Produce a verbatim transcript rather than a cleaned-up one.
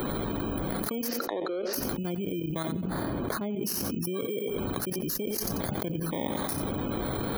sixth August nineteen eighty-one. Time is zero eight fifty-six thirty-four.